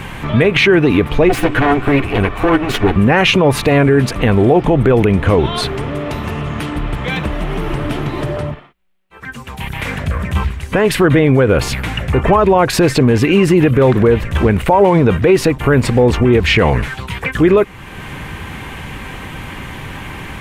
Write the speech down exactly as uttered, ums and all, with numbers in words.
Make sure that you place the concrete in accordance with national standards and local building codes. Thanks for being with us. The Quad-Lock system is easy to build with when following the basic principles we have shown. We look